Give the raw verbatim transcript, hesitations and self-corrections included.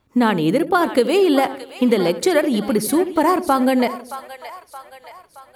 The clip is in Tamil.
நான் எதிர்பார்க்கவே இல்ல இந்த லெக்சரர் இப்படி சூப்பரா இருப்பாங்கன்னு.